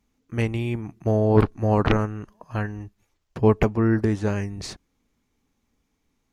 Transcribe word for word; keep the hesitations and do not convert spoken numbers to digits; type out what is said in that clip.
Many more modern and portable designs